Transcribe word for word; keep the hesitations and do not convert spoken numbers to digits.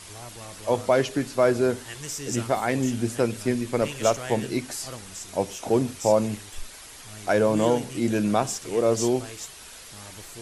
Auch beispielsweise die Vereine, die distanzieren sich von der Plattform X aufgrund von, I don't know, Elon Musk oder so.